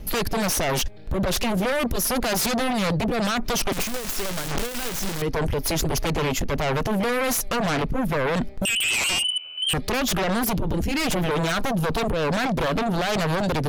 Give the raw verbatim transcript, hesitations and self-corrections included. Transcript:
Foi këtë mesazh. Për Bashkinë Vlorë, P S ka zgjedhur një diplomat të shkëlqyer si Ermal Breva, i cili meriton plotësisht mbështetjen e qytetarëve të Vlorës, Ermali për Vlorën. Në Troç, Glamuzi Popënthiri që vlonjatët voton për Ermal Brodën, vllajin e vëndrit